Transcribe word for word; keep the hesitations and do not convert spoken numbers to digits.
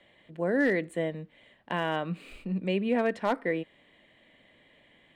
words, and um, maybe you have a talker.